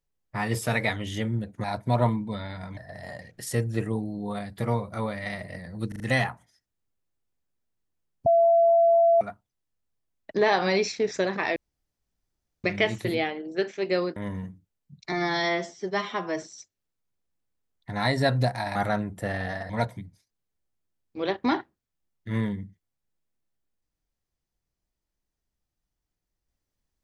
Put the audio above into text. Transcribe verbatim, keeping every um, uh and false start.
انا لسه راجع من الجيم اتم- اتمرن آه، صدر وترو او آه، ودراع. لا ماليش فيه بصراحة قوي. ليكي بكسل في. يعني بالذات في جو. مم. آه السباحة بس. انا عايز ابدا مرنت آه، ملاكمه. ملاكمة. امم